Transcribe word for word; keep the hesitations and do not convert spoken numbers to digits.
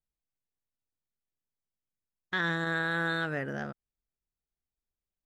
Ah, verdad.